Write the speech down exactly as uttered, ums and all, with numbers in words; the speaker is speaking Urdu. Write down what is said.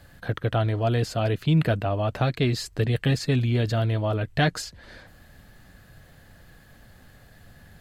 کھٹکھٹانے والے صارفین کا دعویٰ تھا کہ اس طریقے سے لیا جانے والا ٹیکس